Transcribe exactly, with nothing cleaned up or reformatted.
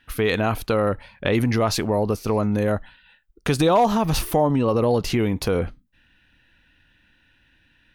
and after uh, even Jurassic World I throw in there, because they all have a formula they're all adhering to.